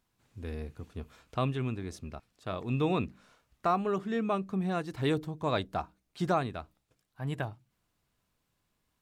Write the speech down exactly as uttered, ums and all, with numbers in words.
네, 그렇군요. 다음 질문 드리겠습니다. 자, 운동은 땀을 흘릴 만큼 해야지 다이어트 효과가 있다. 기다 아니다? 아니다.